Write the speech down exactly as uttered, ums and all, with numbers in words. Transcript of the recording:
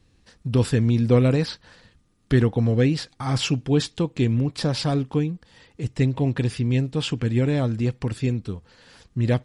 doce mil dólares, pero como veis ha supuesto que muchas altcoins estén con crecimientos superiores al diez por ciento. Mirad,